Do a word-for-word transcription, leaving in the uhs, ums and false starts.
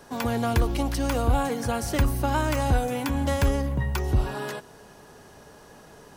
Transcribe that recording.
When I look into your eyes, I see fire in there.